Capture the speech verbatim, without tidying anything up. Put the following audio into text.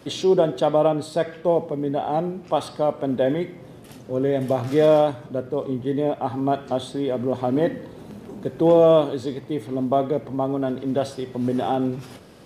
Isu dan cabaran sektor pembinaan pasca pandemik oleh Yang Bahagia Datuk Engineer Ahmad Asri Abdul Hamid, Ketua Eksekutif Lembaga Pembangunan Industri Pembinaan